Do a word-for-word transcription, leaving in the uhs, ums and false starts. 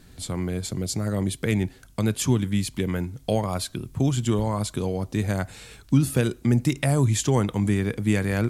som, øh, som man snakker om i Spanien, og naturligvis bliver man overrasket, positivt overrasket over det her udfald, men det er jo historien om Villarreal,